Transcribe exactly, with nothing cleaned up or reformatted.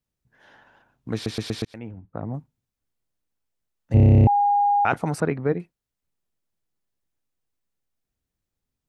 مش مش مش عينيهم، فاهمة؟ عارفة مسار إجباري؟